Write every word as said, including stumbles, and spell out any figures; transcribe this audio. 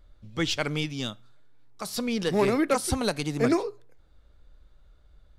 ਬੇਸ਼ਰਮੀ ਦੀਆਂ ਕਸਮੀ ਲੱਗੇ ਕਸਮ ਲੱਗੇ ਜਿਹਦੀ